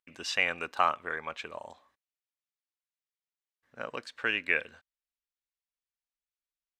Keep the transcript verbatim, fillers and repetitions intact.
the sand the top very much at all. That looks pretty good.